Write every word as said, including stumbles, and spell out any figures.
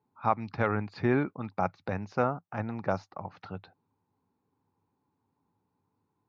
haben Terence Hill und Bud Spencer einen Gastauftritt.